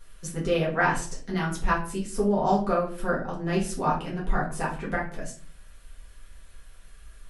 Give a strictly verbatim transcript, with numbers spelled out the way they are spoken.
It's the day of rest, announced Patsy, so we'll all go for a nice walk in the parks after breakfast.